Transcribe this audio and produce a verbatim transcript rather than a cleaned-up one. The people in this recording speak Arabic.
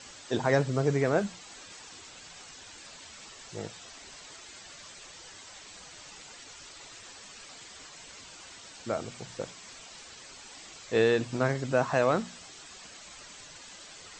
الحاجة اللي في دماغك دي جماد؟ ماشي. لا مش مفترس. اللي في دماغك ده حيوان؟